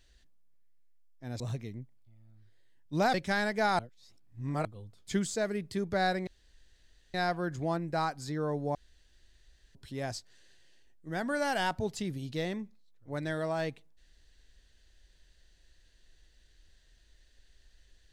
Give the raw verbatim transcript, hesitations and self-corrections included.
and a slugging. Yeah. Left, they kind of got it. two seventy-two batting average, one point oh one P S. Remember that Apple T V game when they were like,